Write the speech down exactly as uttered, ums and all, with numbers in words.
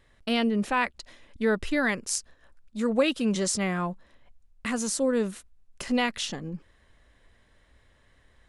And in fact, your appearance, your waking just now, has a sort of connection.